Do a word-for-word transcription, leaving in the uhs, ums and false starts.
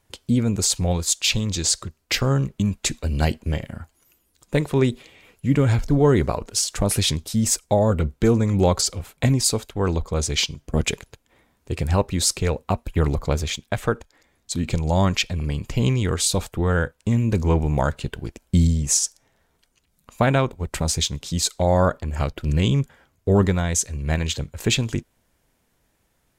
Even the smallest changes could turn into a nightmare. Thankfully, you don't have to worry about this. Translation keys are the building blocks of any software localization project. They can help you scale up your localization effort so you can launch and maintain your software in the global market with ease. Find out what translation keys are and how to name, organize, and manage them efficiently.